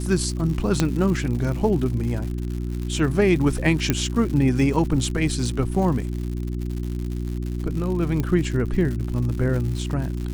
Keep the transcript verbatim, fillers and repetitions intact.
This unpleasant notion got hold of me. I surveyed with anxious scrutiny the open spaces before me, but no living creature appeared upon the barren strand.